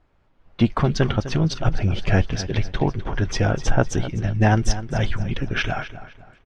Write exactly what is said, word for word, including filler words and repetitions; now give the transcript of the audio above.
Die Konzentrationsabhängigkeit des Elektrodenpotentials hat sich in der Nernst-Gleichung niedergeschlagen.